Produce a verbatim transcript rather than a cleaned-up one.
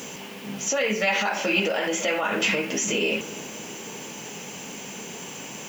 So it's very hard for you to understand what I'm trying to say.